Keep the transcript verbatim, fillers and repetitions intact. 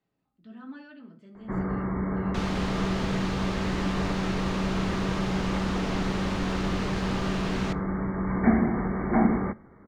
ドラマよりも全然すごいっていう